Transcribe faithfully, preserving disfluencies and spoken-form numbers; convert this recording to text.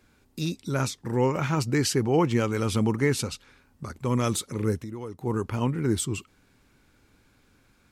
y las rodajas de cebolla de las hamburguesas. McDonald's retiró el Quarter Pounder de sus